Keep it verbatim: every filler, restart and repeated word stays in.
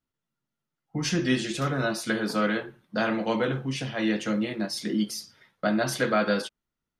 هوش دیجیتال نسل هزاره در مقابل هوش هیجانی نسل ایکس و نسل بعد از